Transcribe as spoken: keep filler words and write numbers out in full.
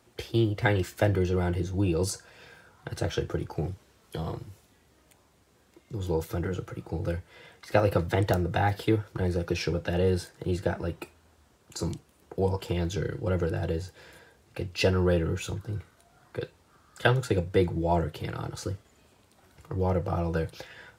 teeny tiny fenders around his wheels. That's actually pretty cool. Um, those little fenders are pretty cool there. He's got like a vent on the back here. I'm not exactly sure what that is. And he's got like some oil cans or whatever that is. Like a generator or something. Good. Kind of looks like a big water can, honestly. Or water bottle there.